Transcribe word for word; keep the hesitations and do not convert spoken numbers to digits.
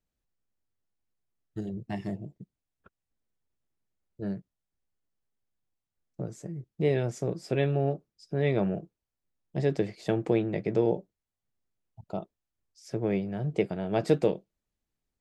うん、はいはいはい。うん、そうですね。で、まあそう、それも、その映画も、まあ、ちょっとフィクションっぽいんだけど、なんか、すごい、なんていうかな。まあちょっと、